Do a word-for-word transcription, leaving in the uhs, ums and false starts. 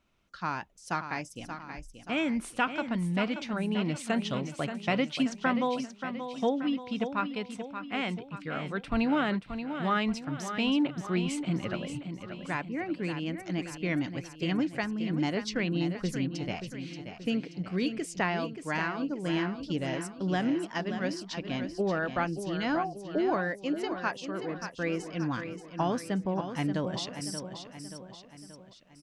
sockeye salmon, and stock up on Mediterranean essentials like feta cheese crumbles, whole wheat pita pockets, and if you're over twenty-one, wines from Spain, Greece, and Italy. Grab your ingredients and experiment with family-friendly Mediterranean cuisine today. Think Greek-style ground lamb pitas, lemony oven-roasted chicken, or bronzino, or instant hot short ribs braised in wine. All simple and delicious.